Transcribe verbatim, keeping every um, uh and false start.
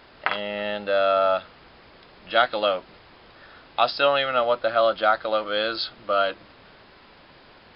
and uh, jackalope. I still don't even know what the hell a jackalope is, but